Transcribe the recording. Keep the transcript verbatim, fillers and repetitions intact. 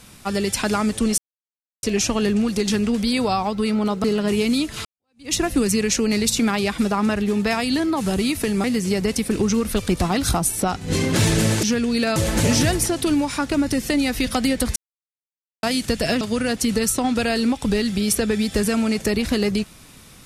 على الاتحاد العام التونسي للشغل المولدي الجندوبي وعضو منظمة الغرياني بإشراف وزير الشؤون الاجتماعية أحمد عمار الينباعي للنظر في المجال للزيادات في الأجور في القطاع الخاص. جلو إلى جلسة المحاكمة الثانية في قضية تتأجل غرة ديسمبر المقبل بسبب تزامن التاريخ الذي